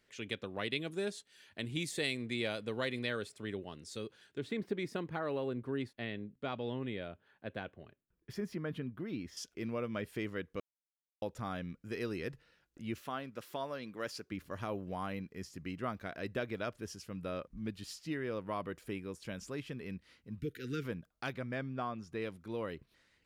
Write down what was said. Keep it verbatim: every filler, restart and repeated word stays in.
actually get the writing of this, and he's saying the uh, the writing there is three to one. So there seems to be some parallel in Greece and Babylonia at that point. Since you mentioned Greece, in one of my favorite books of all time, The Iliad, you find the following recipe for how wine is to be drunk. I, I dug it up. This is from the magisterial Robert Fagel's translation in, in Book eleven, Agamemnon's Day of Glory.